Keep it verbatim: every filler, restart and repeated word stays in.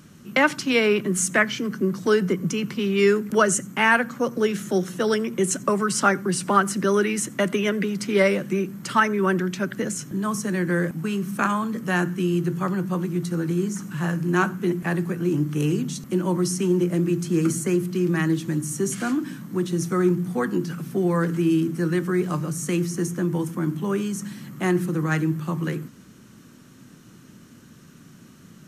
F D A inspection concluded that D P U was adequately fulfilling its oversight responsibilities at the M B T A at the time you undertook this? No, Senator. We found that the Department of Public Utilities had not been adequately engaged in overseeing the M B T A safety management system, which is very important for the delivery of a safe system, both for employees and for the riding public.